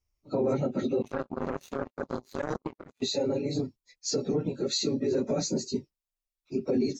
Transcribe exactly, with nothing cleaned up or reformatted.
Важно продолжать потенциал и профессионализм сотрудников сил безопасности и полиции.